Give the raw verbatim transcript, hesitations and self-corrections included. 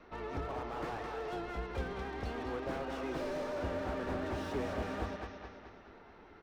You are my life, and without you, I'm an empty shell.